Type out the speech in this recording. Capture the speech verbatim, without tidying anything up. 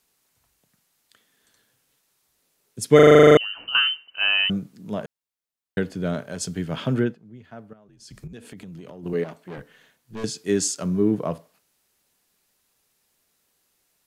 It's where, um, like compared to the S and P five hundred, we have rallied significantly all the way up here. This is a move of